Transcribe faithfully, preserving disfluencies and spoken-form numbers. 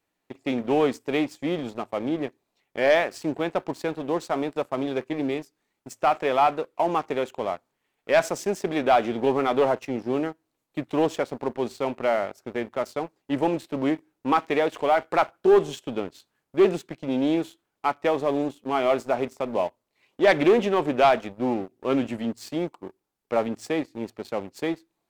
que tem dois, três filhos na família, é cinquenta por cento do orçamento da família daquele mês está atrelado ao material escolar. Essa sensibilidade do governador Ratinho Júnior que trouxe essa proposição para a Secretaria de Educação e vamos distribuir material escolar para todos os estudantes, desde os pequenininhos até os alunos maiores da rede estadual. E a grande novidade do ano de vinte e cinco para vinte e seis, em especial vinte e seis,